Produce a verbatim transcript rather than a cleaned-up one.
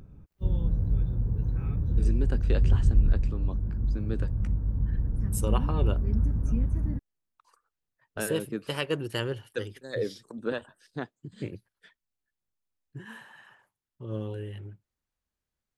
بذمتك في اكل احسن من اكل امك؟ بذمتك؟ صراحة لا. بس هي ايوه في كده. في حاجات بتعملها انت بتعجب. بتراقب، خد بالك. اه يعني